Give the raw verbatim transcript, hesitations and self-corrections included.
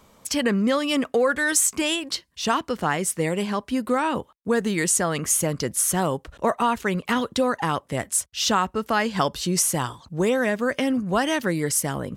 Hit a million orders stage? Shopify's there to help you grow. Whether you're selling scented soap or offering outdoor outfits, Shopify helps you sell. Wherever and whatever you're selling,